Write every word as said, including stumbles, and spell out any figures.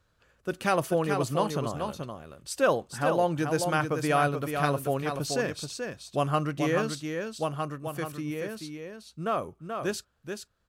that California, that California was, not, an was not an island. Still, Still how long did this map of the island of California, California persist? persist? one hundred years? one hundred years? one hundred fifty years? No. No. This, this